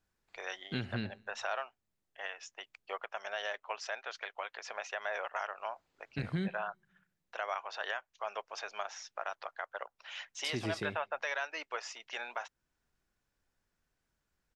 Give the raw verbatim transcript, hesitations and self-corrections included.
que de allí también Ujú, empezaron. Este, y creo que también allá de call centers, que el cual que se me hacía medio raro, ¿no? De que ujú. hubiera trabajos allá, cuando pues es más barato acá, pero sí, Sí, es sí, una empresa sí. bastante grande y pues sí tienen